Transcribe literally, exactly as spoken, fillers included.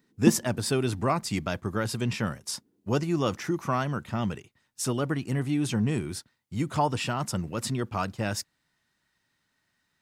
This episode is brought to you by Progressive Insurance. Whether you love true crime or comedy, celebrity interviews or news, you call the shots on what's in your podcast.